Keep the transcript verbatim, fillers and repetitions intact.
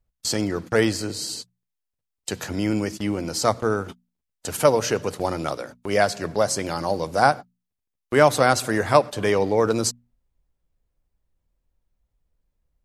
sing your praises, to commune with you in the supper, to fellowship with one another. We ask your blessing on all of that. We also ask for your help today, O Lord, in the